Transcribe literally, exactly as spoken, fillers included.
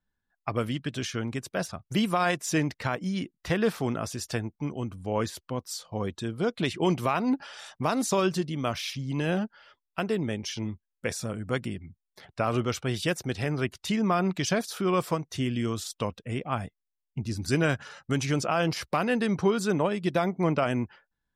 Aber wie bitteschön geht's besser? Wie weit sind K I-Telefonassistenten und Voicebots heute wirklich? Und wann, wann sollte die Maschine an den Menschen besser übergeben? Darüber spreche ich jetzt mit Henrik Thielmann, Geschäftsführer von Telius Punkt A I. In diesem Sinne wünsche ich uns allen spannende Impulse, neue Gedanken und einen